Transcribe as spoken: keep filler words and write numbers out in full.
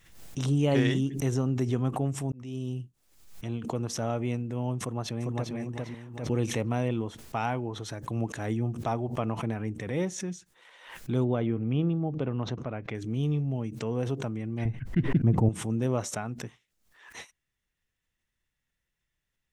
Y ahí Ok. es donde yo me confundí en- cuando estaba viendo información en internet por el tema de los pagos. O sea, como que hay un pago para no generar intereses, luego hay un mínimo, pero no sé para qué es mínimo y todo eso también me, me confunde bastante.